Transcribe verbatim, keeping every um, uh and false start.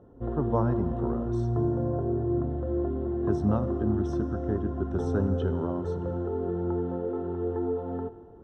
providing for us, has not been reciprocated with the same generosity.